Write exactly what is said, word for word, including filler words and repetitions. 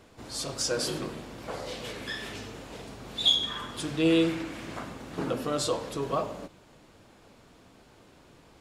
successfully. Today, the first of October,